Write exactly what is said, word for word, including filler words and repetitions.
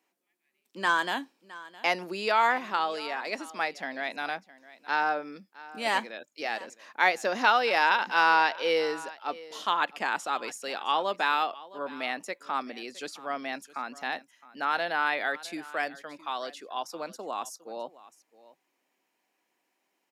Nana. Nana. And we are Hell Yeah. I guess it's my turn, right, Nana? Um, yeah. I think it is. Yeah, it is. All right, so Hell Yeah uh, is a podcast, obviously, all about romantic comedies, just romance content. Nana and I are two friends from college who also went to law school.